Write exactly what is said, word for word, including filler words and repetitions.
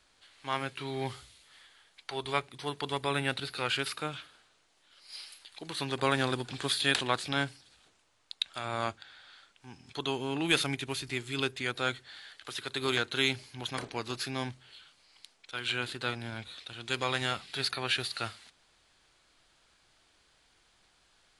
Máme tu po dva, po dva balenia tryská šesť. Kúpil som dva balenia, lebo proste je to lacné. A ľúbia sa mi tie, proste tie výlety a tak. Proste kategória tri, môžem nakupovať s ocinom. Takže asi tak nejak. Takže dve balenia tryská šesť.